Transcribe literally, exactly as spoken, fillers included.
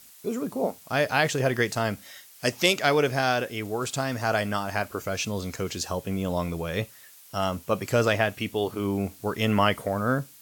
it was really cool. I, I actually had a great time. I think I would have had a worse time had I not had professionals and coaches helping me along the way. Um, but because I had people who were in my corner